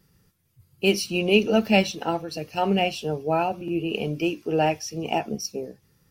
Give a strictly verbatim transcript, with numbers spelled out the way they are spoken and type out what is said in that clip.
Its unique location offers a combination of wild beauty and deep, relaxing atmosphere.